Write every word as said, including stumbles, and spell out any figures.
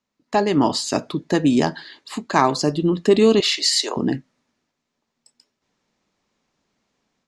Tale mossa, tuttavia, fu causa di un'ulteriore scissione.